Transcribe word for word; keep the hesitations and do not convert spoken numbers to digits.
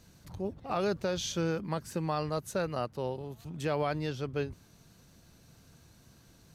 Ale też maksymalna cena to działanie, żeby